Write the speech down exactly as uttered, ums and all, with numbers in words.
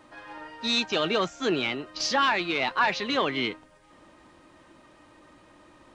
一九六四年十二月二十六日。